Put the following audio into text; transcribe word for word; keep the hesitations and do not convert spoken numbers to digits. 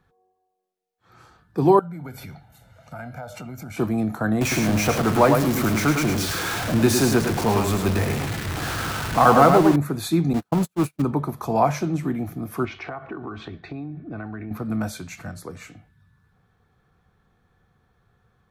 The Lord be with you. I'm Pastor Luther, serving Incarnation and Shepherd of Life Lutheran Churches, and this is At the Close of the Day. Our Bible reading for this evening comes to us from the book of Colossians, reading from the first chapter, verse eighteen, and I'm reading from the Message translation.